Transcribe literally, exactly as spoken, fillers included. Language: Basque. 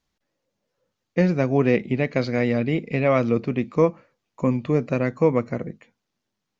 Ez da gure irakasgaiari erabat loturiko kontuetarako bakarrik.